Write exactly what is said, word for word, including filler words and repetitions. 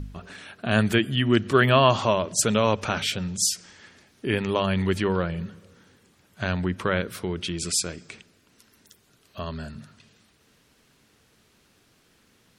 and that you would bring our hearts and our passions in line with your own. And we pray it for Jesus' sake. Amen.